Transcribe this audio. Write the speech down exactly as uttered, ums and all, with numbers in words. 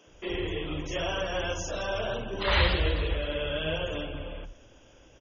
الجسد